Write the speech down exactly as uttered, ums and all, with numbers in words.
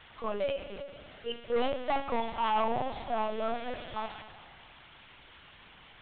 y cuenta con aún salones más